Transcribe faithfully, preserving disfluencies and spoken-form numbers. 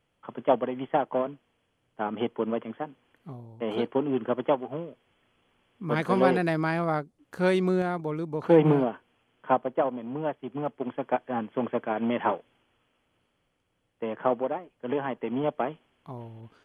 ข้าพเจ้าบ่ได้วิศากรตามเหตุผลว่าจังซั่นแต่เหตุผลอื่นข้าพเจ้าบ่ฮู้หมายความว่านั่นได้หมายว่าเคยเมื่อบ่หรือบ่เคยเมื่อข้าพเจ้าแม่นเมื่อสิเมื่อปรุงสการทรงสการแม่เฒ่าแต่เขาบ่ได้ก็เลยให้แต่เมียไปอ๋อ